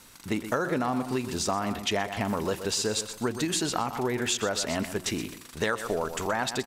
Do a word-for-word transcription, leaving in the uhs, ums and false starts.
The ergonomically designed jackhammer lift assist reduces operator stress and fatigue, therefore drastically